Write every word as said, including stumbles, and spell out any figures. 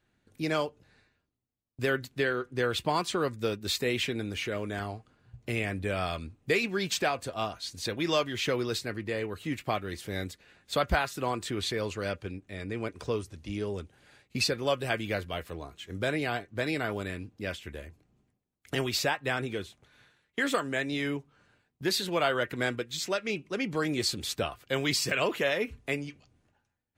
You know, they're they're they're a sponsor of the the station and the show now, and um, they reached out to us and said, "We love your show. We listen every day. We're huge Padres fans." So I passed it on to a sales rep, and, and they went and closed the deal. And he said, "I'd love to have you guys by for lunch." And Benny, I, Benny and I went in yesterday, and we sat down. He goes, "Here's our menu. This is what I recommend, but just let me let me bring you some stuff." And we said, "Okay." And you.